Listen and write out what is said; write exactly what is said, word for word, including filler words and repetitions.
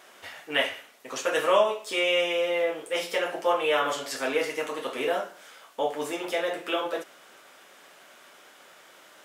Ναι, είκοσι πέντε ευρώ και έχει και ένα κουπόνι η Amazon της Γαλλίας, γιατί από εκεί το πήρα, όπου δίνει και ένα επιπλέον